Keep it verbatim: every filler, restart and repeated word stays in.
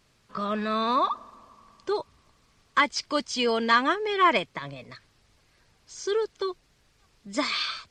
かなとあちこちを眺められたげな。するとざーっ